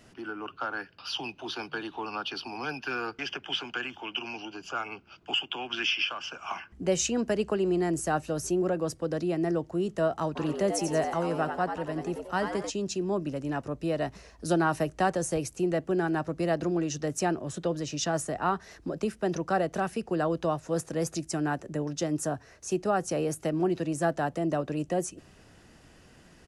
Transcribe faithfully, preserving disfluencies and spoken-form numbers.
Bilelor care sunt puse în pericol în acest moment. Este pus în pericol drumul județean o sută optzeci și șase A. Deși în pericol iminent se află o singură gospodărie nelocuită, autoritățile au evacuat preventiv alte cinci imobile din apropiere. Zona afectată se extinde până în apropierea drumului județean o sută optzeci și șase A, motiv pentru care traficul auto a fost restricționat de urgență. Situația este monitorizată atent de autorități.